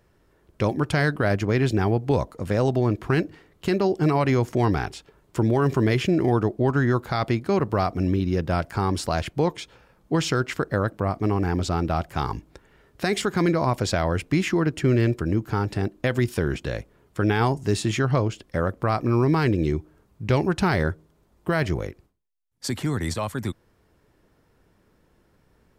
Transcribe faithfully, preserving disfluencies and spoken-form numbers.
Don't Retire, Graduate is now a book, available in print, Kindle, and audio formats. For more information or to order your copy, go to brotmanmedia.com slash books or search for Eric Brotman on amazon dot com. Thanks for coming to Office Hours. Be sure to tune in for new content every Thursday. For now, this is your host, Eric Brotman, reminding you, don't retire, graduate. Securities offered through